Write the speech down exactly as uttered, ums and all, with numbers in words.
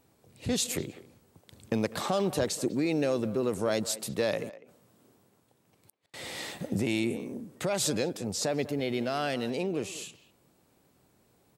history in the context that we know the Bill of Rights today. The precedent in seventeen eighty-nine, an English